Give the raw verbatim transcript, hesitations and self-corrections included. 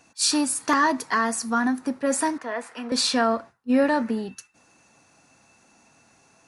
She starred as one of the presenters in the show Eurobeat.